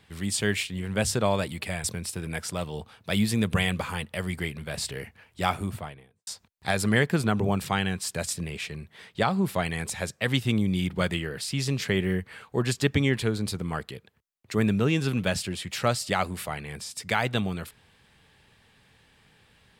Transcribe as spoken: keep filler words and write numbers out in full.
You've researched and you've invested all that you can to the next level by using the brand behind every great investor, Yahoo Finance. As America's number one finance destination, Yahoo Finance has everything you need, whether you're a seasoned trader or just dipping your toes into the market. Join the millions of investors who trust Yahoo Finance to guide them on their